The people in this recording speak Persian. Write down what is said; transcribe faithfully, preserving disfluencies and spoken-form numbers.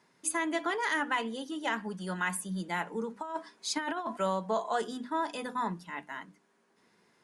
نویسندگان اولیه یهودی و مسیحی در اروپا شراب را با آیینها ادغام کردند.